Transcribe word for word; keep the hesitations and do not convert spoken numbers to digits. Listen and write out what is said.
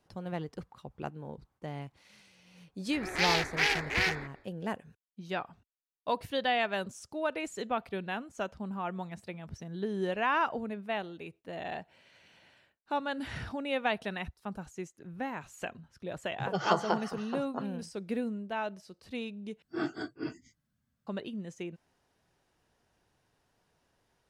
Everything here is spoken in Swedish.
Hon är väldigt uppkopplad mot eh, ljusvarelser som är änglar. Ja. Och Frida är även skådis i bakgrunden så att hon har många strängar på sin lyra och hon är väldigt eh, ja men hon är verkligen ett fantastiskt väsen skulle jag säga. Alltså hon är så lugn, så grundad, så trygg. Kommer in i sin